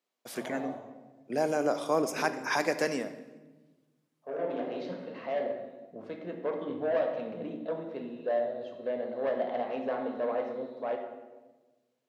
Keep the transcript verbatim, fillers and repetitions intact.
افريكانو. لا لا لا خالص، حاجه حاجه تانية. هو بيعيشك في الحاله، وفكره برضه ان هو كان جريء قوي في الشغلانه، ان هو لا انا عايز اعمل ده وعايز انط وعايز